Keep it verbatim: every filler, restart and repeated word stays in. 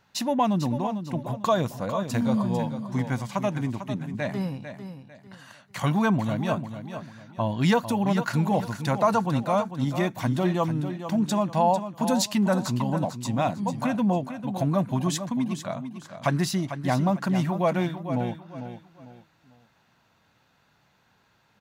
십오만 원 정도 좀 고가였어요. 제가 그거 구입해서 사다 드린 적도 있는데 네. 네. 결국엔 뭐냐면 어, 의학적으로는 근거가 없었어요. 제가 따져보니까 이게 관절염 통증을 더 호전시킨다는 근거는 없지만 뭐 그래도 뭐, 뭐 건강 보조식품이니까 반드시 약만큼의 효과를 뭐